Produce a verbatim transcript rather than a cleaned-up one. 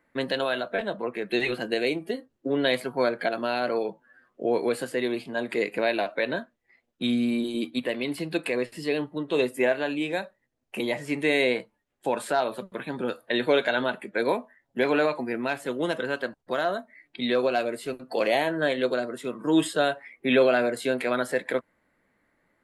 no vale la pena, porque te digo, o sea, de veinte, una es el juego del calamar o, o, o esa serie original que, que vale la pena. Y, y también siento que a veces llega un punto de estirar la liga que ya se siente forzado. O sea, por ejemplo, el juego del calamar que pegó, luego le va a confirmar segunda, tercera temporada, y luego la versión coreana, y luego la versión rusa, y luego la versión que van a hacer, creo